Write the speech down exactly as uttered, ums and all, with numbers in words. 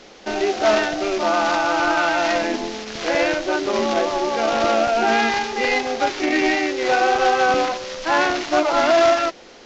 There's a moonlight girl in Virginia, and for her